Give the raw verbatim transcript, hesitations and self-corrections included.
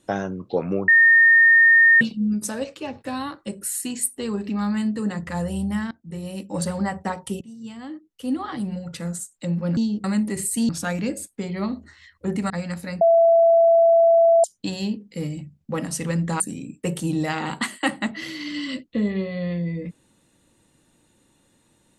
tan común. Mm, Sabes que acá existe últimamente una cadena de, o sea, una taquería, que no hay muchas en Buenos Aires, últimamente sí en Buenos Aires, pero últimamente hay una franquicia y, eh, bueno, sirven tacos y tequila. Eh,